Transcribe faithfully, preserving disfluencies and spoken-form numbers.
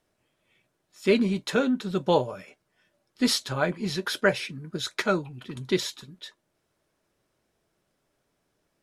Then he turned to the boy. This time his expression was cold and distant.